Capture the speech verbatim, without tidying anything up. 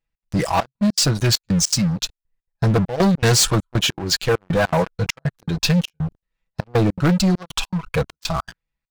The oddness of this conceit, and the boldness with which it was carried out, attracted attention, and made a good deal of talk at the time.